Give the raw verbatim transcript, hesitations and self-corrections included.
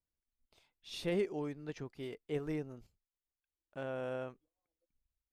Şey oyununda çok iyi. Alien'ın. Ee,